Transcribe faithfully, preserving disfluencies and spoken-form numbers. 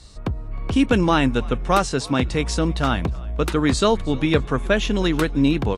Keep in mind that the process might take some time, but the result will be a professionally written ebook